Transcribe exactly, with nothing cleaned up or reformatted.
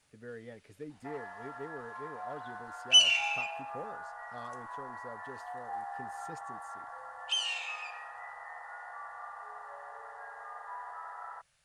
the very end, because they did. They, they were they were arguably Seattle's top two corners uh, in terms of just for consistency.